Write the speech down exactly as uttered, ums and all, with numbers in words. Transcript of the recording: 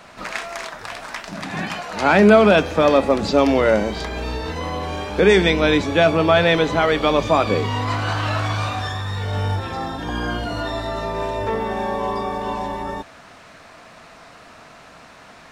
I know that fella from somewhere. Good evening, ladies and gentlemen. My name is Harry Belafonte.